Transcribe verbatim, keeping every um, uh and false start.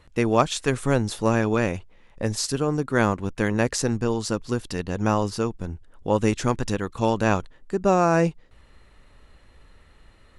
They watched their friends fly away, and stood on the ground with their necks and bills uplifted and mouths open, while they trumpeted or called out, "Goodbye!"